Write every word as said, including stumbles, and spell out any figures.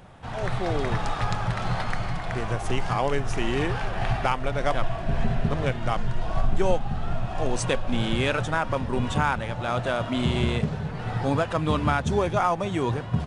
โอ้โหเปลี่ยนจากสีขาวเป็นสีดำแล้วนะครับน้ำเงินดำโยกโอ้สเต็ปหนีรัชนาธิ์บำรุงชาตินะครับแล้วจะมีวงแบทคำนวณมาช่วยก็เอาไม่อยู่ครับ